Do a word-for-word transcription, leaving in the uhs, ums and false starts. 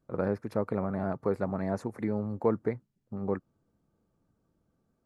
La verdad he escuchado que la moneda, pues la moneda sufrió un golpe, un golpe